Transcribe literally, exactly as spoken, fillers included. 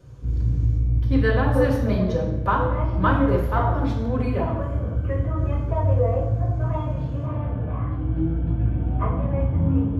Qui de l'ases menja pa, mai de fam es morirà.